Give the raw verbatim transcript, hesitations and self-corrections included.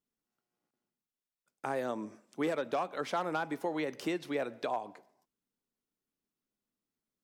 I um we had a dog, or Sean and I, before we had kids, we had a dog.